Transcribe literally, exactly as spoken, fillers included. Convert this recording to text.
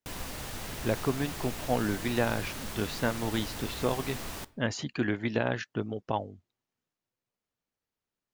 La commune comprend le village de Saint-Maurice-de-Sorgues ainsi que le village de Montpaon.